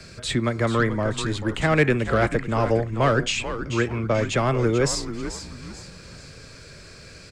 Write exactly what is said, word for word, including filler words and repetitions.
to Montgomery March is recounted in the graphic novel March, written by John Lewis.